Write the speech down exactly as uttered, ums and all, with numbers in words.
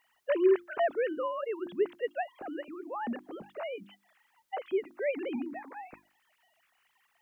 They used clever law. It was whispered by some that you would wind up on the stage. I see it's a great leading that way.